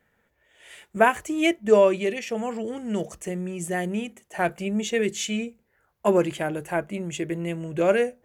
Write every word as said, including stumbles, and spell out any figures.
وقتی یه دایره شما رو اون نقطه میزنید تبدیل میشه به چی؟ آباریکلا، تبدیل میشه به نمودار